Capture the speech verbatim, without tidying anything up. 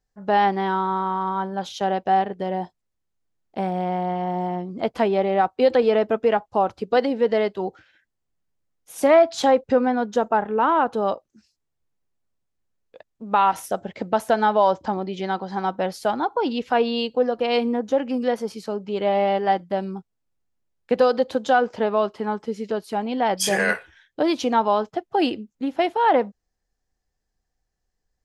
bene a lasciare perdere e, e tagliare i rapporti. Io taglierei proprio i rapporti, poi devi vedere tu. Se ci hai più o meno già parlato, basta, perché basta una volta, mo dici una cosa a una persona, poi gli fai quello che in gergo inglese si suol dire l'eddem, che te l'ho detto già altre volte in altre situazioni, Sì. l'eddem. Lo dici una volta e poi gli fai fare